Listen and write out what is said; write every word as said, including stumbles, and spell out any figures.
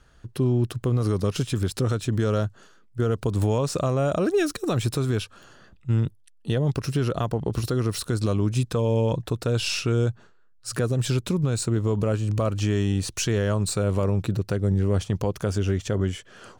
Tu, tu pełna zgoda. Oczywiście, wiesz, trochę cię biorę, biorę pod włos, ale, ale nie, zgadzam się, to wiesz, ja mam poczucie, że a, oprócz tego, że wszystko jest dla ludzi, to, to też y, zgadzam się, że trudno jest sobie wyobrazić bardziej sprzyjające warunki do tego niż właśnie podcast, jeżeli chciałbyś